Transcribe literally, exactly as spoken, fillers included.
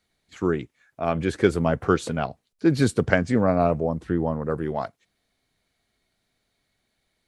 three, um, just because of my personnel. It just depends. You run out of one, three, one, whatever you want.